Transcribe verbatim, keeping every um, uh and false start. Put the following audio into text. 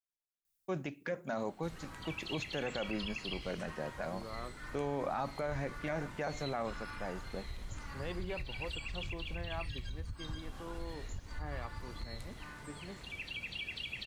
को दिक्कत ना हो, कुछ कुछ उस तरह का बिजनेस शुरू करना चाहता हूँ। वाह। तो आपका है, क्या क्या सलाह हो सकता है इस पर? नहीं भैया, बहुत अच्छा सोच रहे हैं आप बिजनेस के लिए। तो अच्छा है आप सोच रहे हैं बिजनेस।